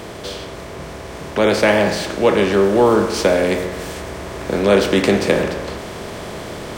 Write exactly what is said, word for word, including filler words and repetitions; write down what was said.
Let us ask, what does your word say? And let us be content.